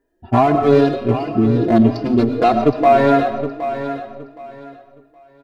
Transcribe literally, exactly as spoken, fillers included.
Hardware is used on a single classifier.